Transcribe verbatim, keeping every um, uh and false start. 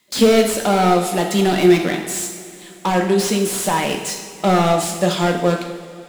Kids of Latino immigrants are losing sight of the hard work